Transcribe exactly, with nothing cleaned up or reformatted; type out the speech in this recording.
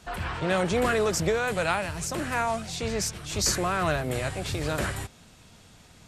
You know, G-Money looks good, but I, I somehow, she just, she's smiling at me. I think she's, uh,